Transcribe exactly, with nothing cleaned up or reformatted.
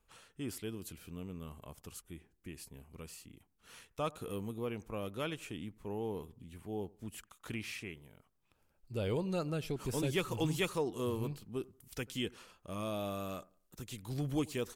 и исследователь феномена авторской песни в России. Так, мы говорим про Галича и про его путь к крещению. Да, и он на- начал писать... Он ехал, он ехал mm-hmm. э, вот, в такие, э, такие глубокие